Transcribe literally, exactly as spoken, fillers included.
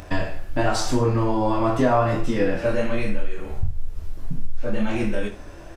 me la sforno a Mattia vanettiere. Frate, ma che davvero? Frate, ma che davvero?